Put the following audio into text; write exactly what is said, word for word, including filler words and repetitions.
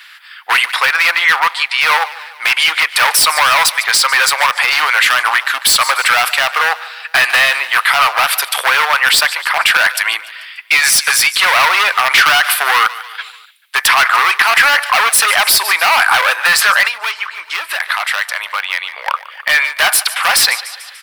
Where you play to the end of your rookie deal, maybe you get dealt somewhere else because somebody doesn't want to pay you and they're trying to recoup some of the draft capital, and then you're kind of left to toil on your second contract. I mean, is Ezekiel Elliott on track for the Todd Gurley contract? I would say absolutely not. I, is there any way you can give that contract to anybody anymore? And that's depressing.